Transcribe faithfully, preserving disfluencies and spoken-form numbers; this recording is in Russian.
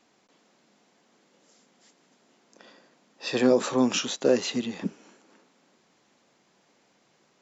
сериал фронт шестая серия